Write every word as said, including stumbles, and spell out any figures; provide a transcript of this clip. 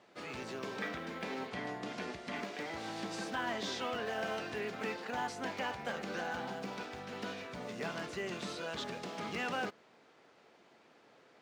Видел. Знаешь, Оля, ты прекрасна, как тогда. Я надеюсь, Сашка, не во...